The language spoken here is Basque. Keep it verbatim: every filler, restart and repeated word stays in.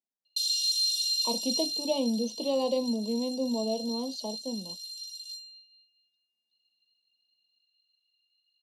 Arkitektura industrialaren mugimendu modernoan sartzen da.